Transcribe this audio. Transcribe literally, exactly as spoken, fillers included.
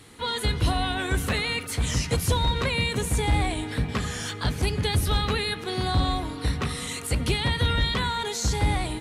Wasn't perfect, you told me the same. I think that's why we belong together and unashamed.